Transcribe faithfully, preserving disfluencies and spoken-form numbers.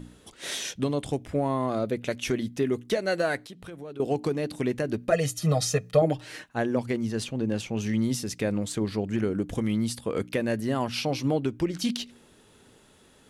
Dans notre point avec l'actualité, le Canada qui prévoit de reconnaître l'État de Palestine en septembre à l'Organisation des Nations Unies. C'est ce qu'a annoncé aujourd'hui le, le Premier ministre canadien. Un changement de politique